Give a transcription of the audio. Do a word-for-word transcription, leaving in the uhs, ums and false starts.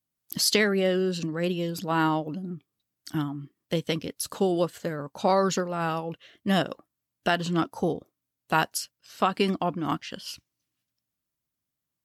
stereos and radios loud, and um, they think it's cool if their cars are loud. No, that is not cool. That's fucking obnoxious.